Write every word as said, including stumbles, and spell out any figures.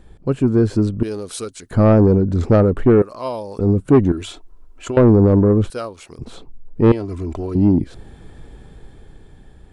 Much of this has been of such a kind that it does not appear at all in the figures showing the number of establishments and of employees.